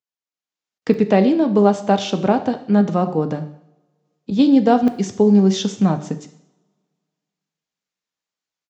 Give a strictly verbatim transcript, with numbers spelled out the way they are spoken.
Капитолина была старше брата на два года. Ей недавно исполнилось шестнадцать.